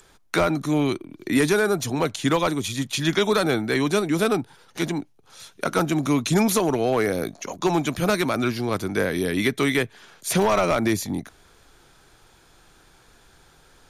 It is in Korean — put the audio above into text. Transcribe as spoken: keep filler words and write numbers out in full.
그러니까 그 예전에는 정말 길어가지고 질질, 질질 끌고 다녔는데 요새는 요새는 좀 약간 좀 그 기능성으로 예, 조금은 좀 편하게 만들어준 것 같은데 예, 이게 또 이게 생활화가 안 돼 있으니까.